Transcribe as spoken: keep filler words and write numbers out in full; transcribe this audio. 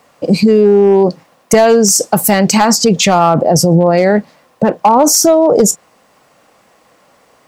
who does a fantastic job as a lawyer, but also is